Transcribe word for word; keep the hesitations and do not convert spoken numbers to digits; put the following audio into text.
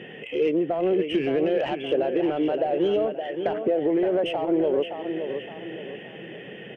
Nizamın üç üzvünü həbs elədi. Məmməd Əliyev, Bəxtiyar Quliyev və Şahin Novruz.